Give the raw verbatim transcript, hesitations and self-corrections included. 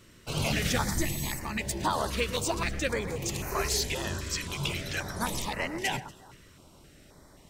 Energon attack on its power cables activated! My scans indicate them. I've had enough!